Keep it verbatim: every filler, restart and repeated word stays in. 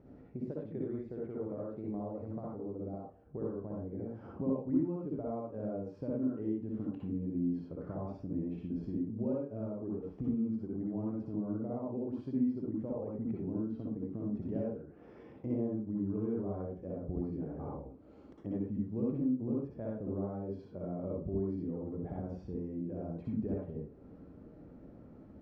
he's such a good researcher with our team. I'll let him talk a little bit about where we're planning to go. Well, we looked about uh, seven or eight different communities across the nation to see what uh, were the themes that we wanted to learn about, what were cities that we felt like we could learn something from together. And we really arrived at Boise, Idaho. And if you've look in, looked at the rise uh, of Boise over the past, say, uh, two decades,